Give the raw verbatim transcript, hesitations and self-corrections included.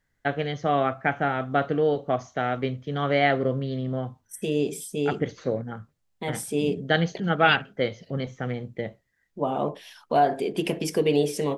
eh, che ne so, a casa Batlló costa ventinove euro minimo Sì, a sì, persona. eh Eh, sì. da nessuna parte, onestamente. Wow, guarda, ti, ti capisco benissimo.